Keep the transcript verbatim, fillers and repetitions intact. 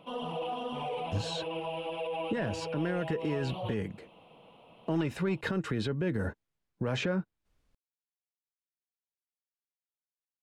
Yes, America is big. Only three countries are bigger: Russia,